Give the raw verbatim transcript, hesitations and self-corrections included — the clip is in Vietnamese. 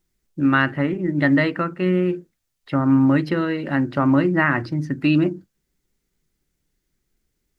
Mà thấy gần đây có cái trò mới chơi, à, trò mới ra ở trên Steam ấy.